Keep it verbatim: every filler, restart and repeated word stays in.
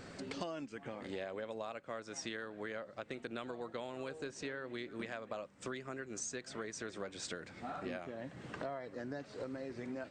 Tons of cars. Yeah, we have a lot of cars this year. We are, I think the number we're going with this year, we, we have about three hundred six racers registered. Yeah. Okay. All right, and that's amazing. Now,